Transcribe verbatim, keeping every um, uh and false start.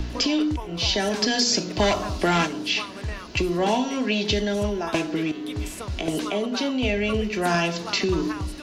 Shelter Support Branch, Jurong Regional Library, and Engineering Drive two,